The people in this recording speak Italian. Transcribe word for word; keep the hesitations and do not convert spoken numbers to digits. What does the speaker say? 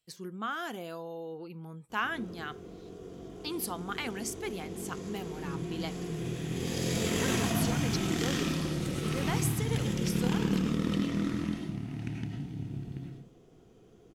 sul mare o in montagna. Insomma, è un'esperienza memorabile. Attenzione, genitori, deve essere un ristorante